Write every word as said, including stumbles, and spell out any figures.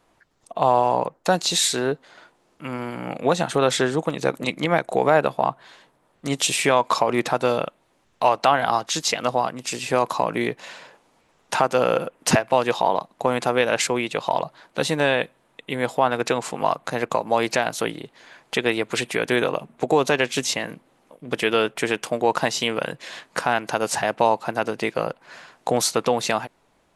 哦，但其实，嗯，我想说的是，如果你在你你买国外的话，你只需要考虑它的，哦，当然啊，之前的话，你只需要考虑它的财报就好了，关于它未来收益就好了。但现在因为换了个政府嘛，开始搞贸易战，所以这个也不是绝对的了。不过在这之前，我觉得就是通过看新闻、看它的财报、看它的这个公司的动向，